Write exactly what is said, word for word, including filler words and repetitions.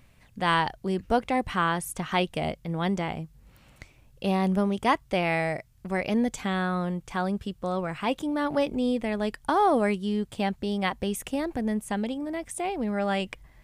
that we booked our pass to hike it in one day. And when we get there, we're in the town telling people we're hiking Mount Whitney. They're like, oh, are you camping at base camp and then summiting the next day? And we were like,